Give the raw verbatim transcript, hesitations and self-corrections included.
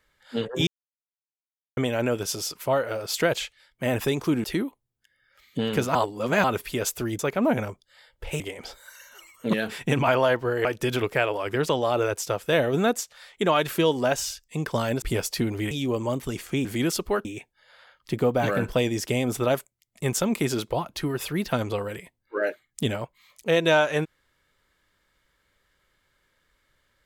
Mm-hmm. I mean, I know this is far a uh, stretch, man. If they included two, because mm. I love out of P S three, it's like I'm not gonna pay games. Yeah, in my library, my digital catalog, there's a lot of that stuff there, and that's, you know, I'd feel less inclined P S two and Vita you a monthly fee Vita support to go back right. and play these games that I've in some cases bought two or three times already. Right. You know, and uh, and